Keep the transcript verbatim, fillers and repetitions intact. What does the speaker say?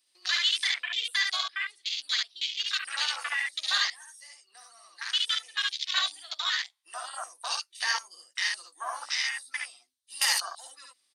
But he said, but he says all kinds of things. Like, he, he talks about the childhood a lot. No, no, no. He talks about the childhood a lot. No, no. Fuck childhood. As a grown-ass man, he has an open